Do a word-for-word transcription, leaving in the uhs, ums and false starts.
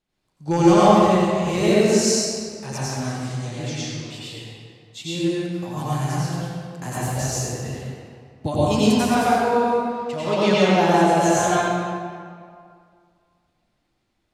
گناه حرص از منفیت شروع میشه. چیه؟ آقا نظر از دست بده. با این تفکر که آقا یه موقع از دستم